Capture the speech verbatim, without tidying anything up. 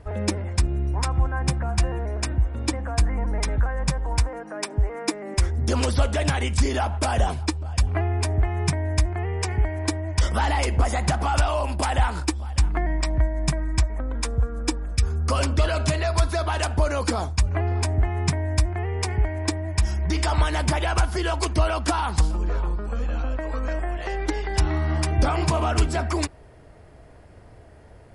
Tira para Vale y pasa tapado un para Con todo lo que le voy a para poroca Diga mana callaba filo kutoroka Tambo barucha kun